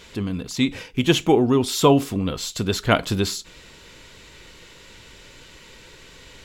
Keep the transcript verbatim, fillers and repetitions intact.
him in this. He he just brought a real soulfulness to this character, this